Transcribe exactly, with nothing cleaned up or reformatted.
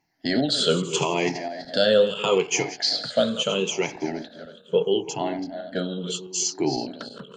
He also tied Dale Hawerchuk's franchise record for all-time goals scored.